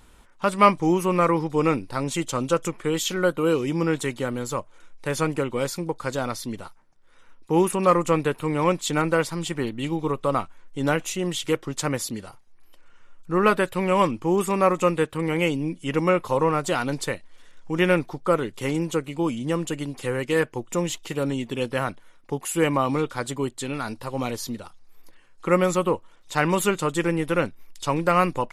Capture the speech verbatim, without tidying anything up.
하지만 보우소나루 후보는 당시 전자투표의 신뢰도에 의문을 제기하면서 대선 결과에 승복하지 않았습니다. 보우소나루 전 대통령은 지난달 삼십일 미국으로 떠나 이날 취임식에 불참했습니다. 룰라 대통령은 보우소나루 전 대통령의 인, 이름을 거론하지 않은 채 우리는 국가를 개인적이고 이념적인 계획에 복종시키려는 이들에 대한 복수의 마음을 가지고 있지는 않다고 말했습니다. 그러면서도 잘못을 저지른 이들은 정당한 법